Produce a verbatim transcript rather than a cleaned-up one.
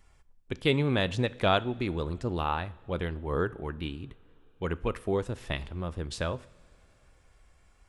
But can you imagine that God will be willing to lie, whether in word or deed, or to put forth a phantom of himself?